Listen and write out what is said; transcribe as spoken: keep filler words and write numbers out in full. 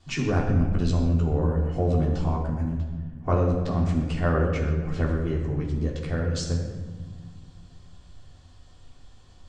Would you wrap him up at his own door and hold him in talk a minute, while I looked on from the carriage or whatever vehicle we can get to carry us there?